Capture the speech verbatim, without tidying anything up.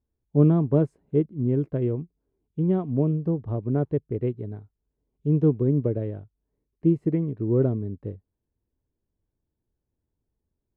ᱚᱱᱟ ᱵᱟᱥ ᱦᱮᱡ ᱧᱮᱞ ᱛᱟᱭᱚᱢ ᱤᱧᱟᱹᱜ ᱢᱚᱱ ᱫᱚ ᱵᱷᱟᱵᱽᱱᱟ ᱛᱮ ᱯᱮᱨᱮᱡ ᱮᱱᱟ ᱾ ᱤᱧ ᱫᱚ ᱵᱟᱹᱧ ᱵᱟᱰᱟᱭᱟ ᱛᱤᱥ ᱨᱤᱧ ᱨᱩᱣᱟᱹᱲᱟ ᱢᱮᱱᱛᱮ ᱾